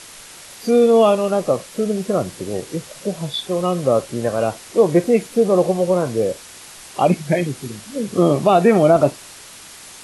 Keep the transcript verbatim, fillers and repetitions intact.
普通のあの、なんか普通の店なんですけど、え、ここ発祥なんだって言いながら、でも別に普通のロコモコなんで、ありえないんですけど。うん、まあでもなんか、